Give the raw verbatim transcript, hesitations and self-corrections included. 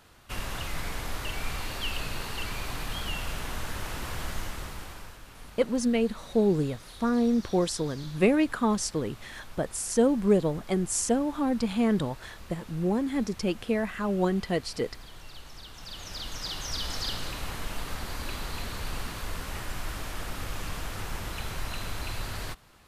It was made wholly of fine porcelain, very costly, but so brittle and so hard to handle that one had to take care how one touched it.